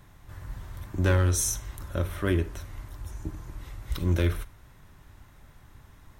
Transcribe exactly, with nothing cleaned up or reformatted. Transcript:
There's a threat in their